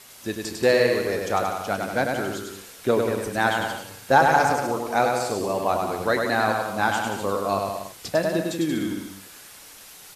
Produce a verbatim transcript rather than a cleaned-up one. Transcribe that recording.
did today, where they had Johnny, Johnny Venters go against the Nationals. That hasn't worked out so well, by the way. Right now, Nationals are up ten to two